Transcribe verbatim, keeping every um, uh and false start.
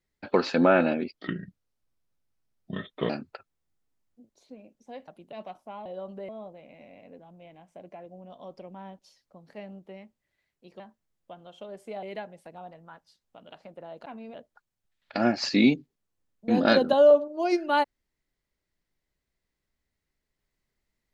por semana, ¿viste? Sí, no está. Tanto. Sí, ¿sabes? La capítulo pasado de donde de, de también acerca alguno otro match con gente y cuando yo decía era me sacaban el match cuando la gente era de a mí me... Ah, sí. Me han tratado muy mal.